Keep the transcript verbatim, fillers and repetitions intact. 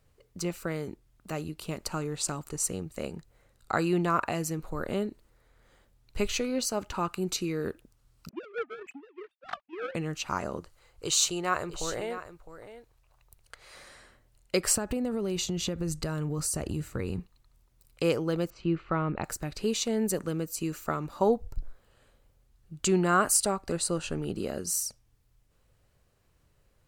different that you can't tell yourself the same thing? Are you not as important? Picture yourself talking to your inner child. Is she not important? Is she not important? Accepting the relationship is done will set you free. It limits you from expectations. It limits you from hope. Do not stalk their social medias.